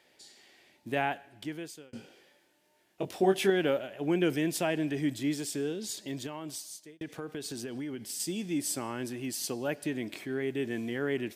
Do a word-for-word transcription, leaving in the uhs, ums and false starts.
that give us a, a portrait, a, a window of insight into who Jesus is. And John's stated purpose is that we would see these signs that he's selected and curated and narrated